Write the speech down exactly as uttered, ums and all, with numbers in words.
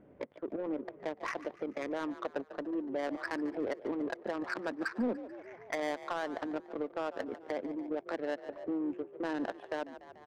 الشؤون تحدث للإعلام قبل قليل محامي هيئة شؤون الأسرى محمد محمود، قال أن السلطات الإسرائيلية قررت تسليم جثمان الشاب